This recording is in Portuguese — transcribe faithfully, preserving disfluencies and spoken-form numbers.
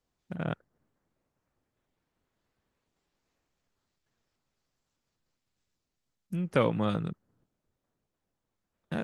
Ah, então, mano.